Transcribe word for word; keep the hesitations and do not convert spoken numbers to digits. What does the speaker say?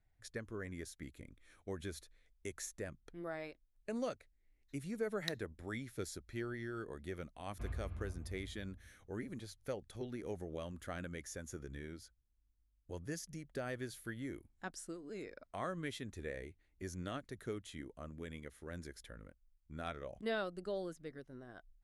extemporaneous speaking, or just extemp. Right. And look, if you've ever had to brief a superior or give an off-the-cuff presentation, or even just felt totally overwhelmed trying to make sense of the news, well, this deep dive is for you. Absolutely. Our mission today is not to coach you on winning a forensics tournament. Not at all. No, the goal is bigger than that.